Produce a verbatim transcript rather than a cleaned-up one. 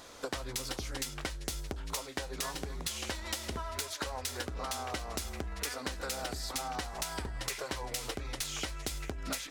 The body was a treat. Call me Daddy Long Beach. Bitch, call me a clown. Cause I make that ass smile. Hit that hoe on the beach. Now she